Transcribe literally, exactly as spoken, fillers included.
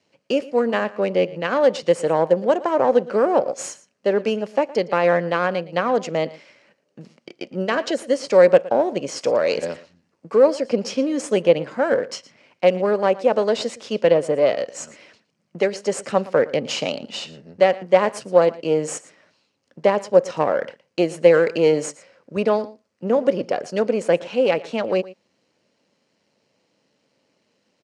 If we're not going to acknowledge this at all, then what about all the girls that are being affected by our non-acknowledgement? Not just this story, but all these stories. Yeah. Girls are continuously getting hurt, and we're like, yeah, but let's just keep it as it is. There's discomfort in change. Mm-hmm. That that's what is, that's what's hard, is there is, we don't, nobody does. Nobody's like, hey, I can't wait